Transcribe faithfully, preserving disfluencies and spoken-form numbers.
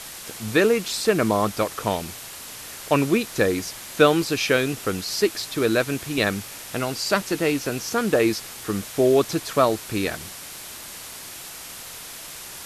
village cinema dot com. On weekdays, films are shown from six to eleven p m and on Saturdays and Sundays from four to twelve p m